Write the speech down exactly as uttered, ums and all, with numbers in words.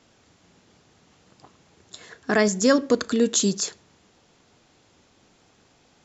раздел подключить